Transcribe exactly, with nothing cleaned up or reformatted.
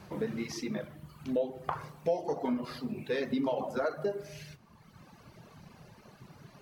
bellissime, mo- poco conosciute, di Mozart,